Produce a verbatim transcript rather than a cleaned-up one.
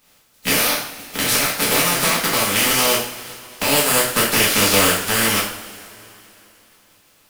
All of our expectations are very much